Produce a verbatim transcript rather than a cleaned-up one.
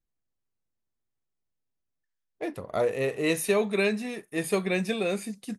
Então, a- é- esse é o grande, esse é o grande lance que